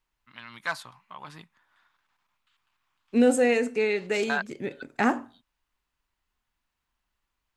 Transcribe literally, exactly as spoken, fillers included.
en mi caso, algo así. No sé, es que de ahí... Ah,